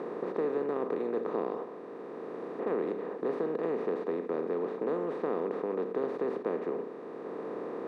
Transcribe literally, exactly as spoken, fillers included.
Seven up in the car. Harry listened anxiously, but there was no sound from the dusty bedroom.